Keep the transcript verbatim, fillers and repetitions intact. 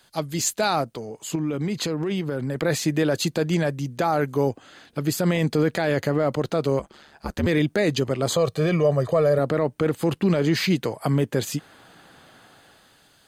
avvistato sul Mitchell River nei pressi della cittadina di Dargo. L'avvistamento del kayak aveva portato a temere il peggio per la sorte dell'uomo, il quale era però per fortuna riuscito a mettersi